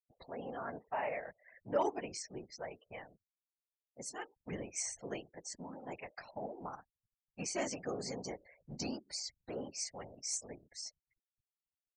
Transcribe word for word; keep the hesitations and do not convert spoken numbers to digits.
plane on fire. Nobody sleeps like him. It's not really sleep. It's more like a coma. He says he goes into deep space when he sleeps.